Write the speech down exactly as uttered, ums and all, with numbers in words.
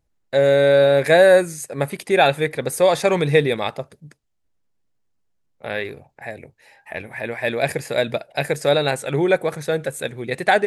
آه غاز ما في كتير على فكرة، بس هو اشهرهم الهيليوم اعتقد. ايوه حلو. حلو حلو حلو، اخر سؤال بقى، اخر سؤال انا هسأله لك واخر سؤال انت تسأله لي، هتتعادل